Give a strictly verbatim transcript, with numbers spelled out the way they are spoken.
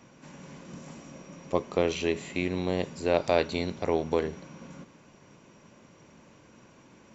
покажи фильмы за один рубль